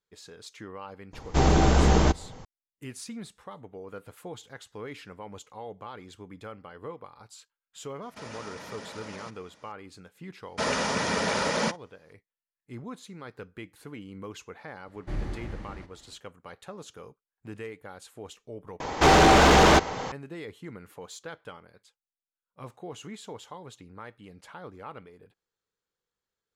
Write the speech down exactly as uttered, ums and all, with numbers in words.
to arrive in twenty twenty-six. It seems probable that the forced exploration of almost all bodies will be done by robots, so I've often wondered if folks living on those bodies in the future will have a holiday. It would seem like the big three most would have would be the day the body was discovered by telescope, the day it got its forced orbital, and the day a human first stepped on it. Of course, resource harvesting might be entirely automated.